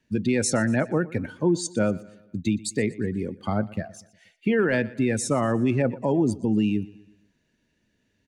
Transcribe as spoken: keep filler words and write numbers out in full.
the D S R Network and host of the Deep State Radio podcast. Here at D S R, we have always believed